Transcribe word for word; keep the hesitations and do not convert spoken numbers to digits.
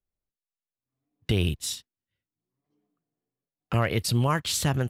dates. All right, it's March seventh